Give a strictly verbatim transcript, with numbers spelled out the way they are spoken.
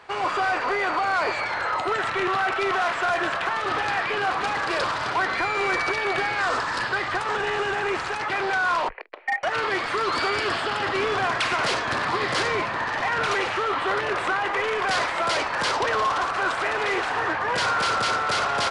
All sides be advised. Whiskey Mike evac side is combat ineffective. We're totally pinned down. They're coming in at any second now. Enemy troops are inside the evac site. Repeat, enemy troops are inside the evac site. We lost the cities. No!